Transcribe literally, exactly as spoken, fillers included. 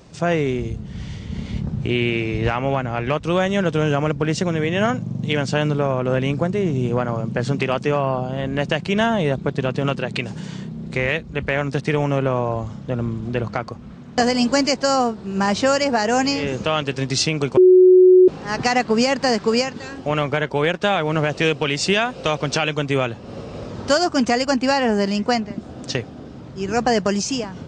Y, y llamamos, bueno, al otro dueño, el otro dueño llamó a la policía cuando vinieron, iban saliendo los, los delincuentes y bueno, empezó un tiroteo en esta esquina y después tiroteo en otra esquina, que le pegaron tres tiros a uno de los, de los, de los cacos. ¿Los delincuentes todos mayores, varones? Eh, todos entre treinta y cinco y cuarenta. ¿A cara cubierta, descubierta? Uno con cara cubierta, algunos vestidos de policía, todos con chaleco antibalas. ¿Todos con chaleco antibalas los delincuentes? Sí. ¿Y ropa de policía?